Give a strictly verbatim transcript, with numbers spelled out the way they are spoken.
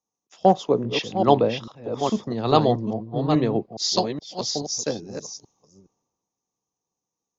François-Michel Lambert pour soutenir l'amendement numéro cent soixante-seize.